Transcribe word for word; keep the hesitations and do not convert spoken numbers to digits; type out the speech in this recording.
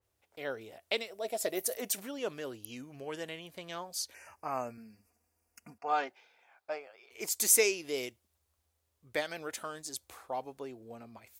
area. And it, like I said, it's it's really a milieu more than anything else. Um, but uh, it's to say that Batman Returns is probably one of my